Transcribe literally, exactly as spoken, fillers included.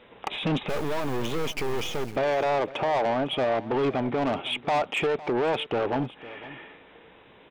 Since that one resistor was so bad out of tolerance, I believe I'm going to spot check the rest of them.